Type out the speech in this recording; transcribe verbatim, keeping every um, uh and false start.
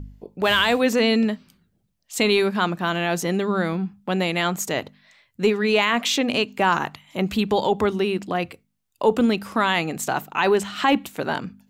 when I was in San Diego Comic-Con and I was in the room when they announced it, the reaction it got and people openly like openly crying and stuff, I was hyped for them.